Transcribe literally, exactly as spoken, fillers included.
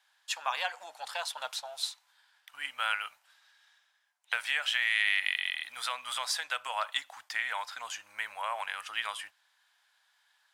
mariale ou au contraire son absence? Oui, ben, le... la Vierge est... nous, en... nous enseigne d'abord à écouter, à entrer dans une mémoire. On est aujourd'hui dans une